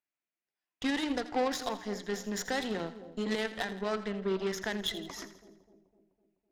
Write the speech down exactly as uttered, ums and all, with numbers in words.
During the course of his business career, he lived and worked in various countries.